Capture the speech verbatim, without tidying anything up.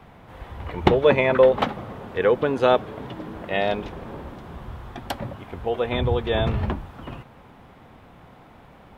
You can pull the handle, it opens up, and you can pull the handle again,